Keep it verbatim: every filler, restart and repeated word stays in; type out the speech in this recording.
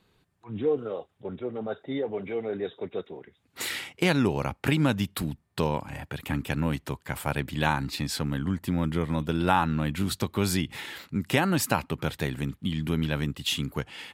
Buongiorno, buongiorno Mattia, buongiorno agli ascoltatori. E allora, prima di tutto, eh, perché anche a noi tocca fare bilanci, insomma, è l'ultimo giorno dell'anno, è giusto così. Che anno è stato per te il, venti, il duemilaventicinque?